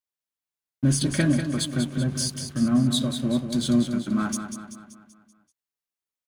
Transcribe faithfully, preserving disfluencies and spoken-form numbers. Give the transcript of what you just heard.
Mister Kenneth was perplexed to pronounce of what disorder the master